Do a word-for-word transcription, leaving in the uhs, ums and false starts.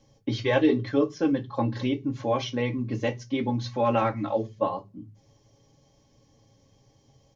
Ich werde in Kürze mit konkreten Vorschlägen Gesetzgebungsvorlagen aufwarten.